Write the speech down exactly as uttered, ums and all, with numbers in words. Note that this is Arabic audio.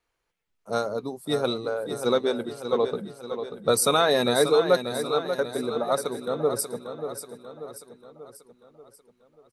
ادوق فيها ال- الزلابيه اللي بالشوكولاته دي. بس انا يعني عايز اقول لك ان انا بحب اللي بالعسل والكلام ده، بس كان